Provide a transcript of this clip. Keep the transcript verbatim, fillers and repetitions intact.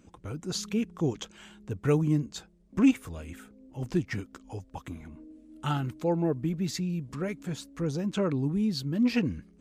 about The Scapegoat, the brilliant, brief life of the Duke of Buckingham. And former B B C Breakfast presenter Louise Minchin